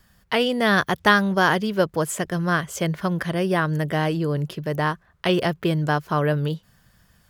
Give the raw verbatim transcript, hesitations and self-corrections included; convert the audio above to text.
ꯑꯩꯅ ꯑꯇꯥꯡꯕ ꯑꯔꯤꯕ ꯄꯣꯠꯁꯛ ꯑꯃ ꯁꯦꯟꯐꯝ ꯈꯔ ꯌꯥꯝꯅꯒ ꯌꯣꯟꯈꯤꯕꯗ ꯑꯩ ꯑꯄꯦꯟꯕ ꯐꯥꯎꯔꯝꯃꯤ꯫